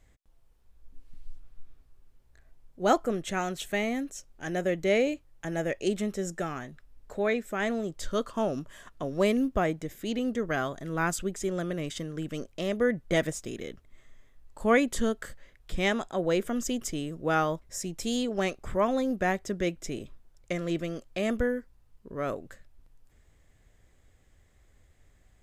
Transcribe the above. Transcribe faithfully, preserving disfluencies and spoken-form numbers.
Welcome, Challenge fans. Another day, another agent is gone. Corey finally took home a win by defeating Darrell in last week's elimination, leaving Amber devastated. Corey took Cam away from C T, while C T went crawling back to Big T, and leaving Amber rogue.